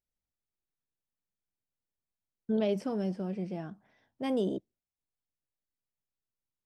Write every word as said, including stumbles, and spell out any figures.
没错没错，是这样。那你